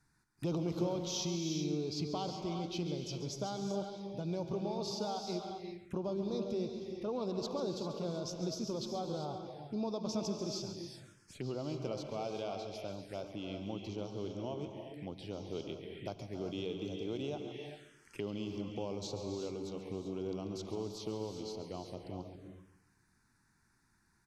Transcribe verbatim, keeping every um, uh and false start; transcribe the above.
Diego Micocci, si parte in eccellenza quest'anno da neopromossa e probabilmente tra una delle squadre insomma, che ha allestito la squadra in modo abbastanza interessante. Sicuramente la squadra sono stati comprati molti giocatori nuovi, molti giocatori da categoria e di categoria, che uniti un po' allo Stato Pure e allo Zoccolo Duro dell'anno scorso, visto che abbiamo fatto molto.